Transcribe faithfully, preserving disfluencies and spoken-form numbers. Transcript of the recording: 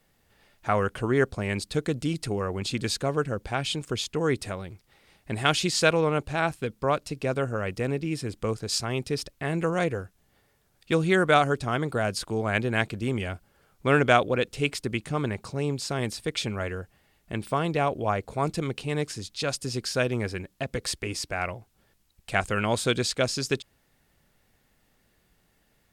how her career plans took a detour when she discovered her passion for storytelling, and how she settled on a path that brought together her identities as both a scientist and a writer. You'll hear about her time in grad school and in academia, learn about what it takes to become an acclaimed science fiction writer, and find out why quantum mechanics is just as exciting as an epic space battle. Catherine also discusses the